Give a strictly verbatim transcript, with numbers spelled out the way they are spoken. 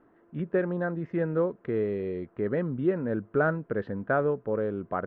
y terminan diciendo que, que ven bien el plan presentado por el partido